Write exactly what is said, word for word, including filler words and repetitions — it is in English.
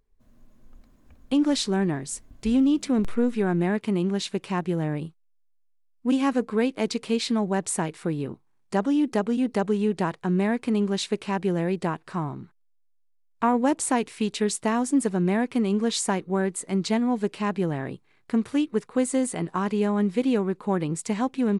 English learners, do you need to improve your American English vocabulary? We have a great educational website for you, w w w dot american english vocabulary dot com. Our website features thousands of American English sight words and general vocabulary, complete with quizzes and audio and video recordings to help you improve